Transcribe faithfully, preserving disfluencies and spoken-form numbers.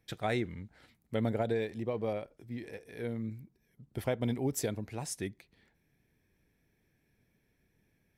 schreiben, weil man gerade lieber über, wie äh, ähm, befreit man den Ozean von Plastik